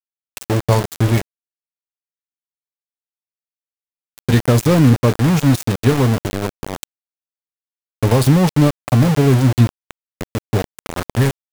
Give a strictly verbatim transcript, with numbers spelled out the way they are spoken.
сказал приказание неподвижно сидела на его груди. Возможно, она была единственной,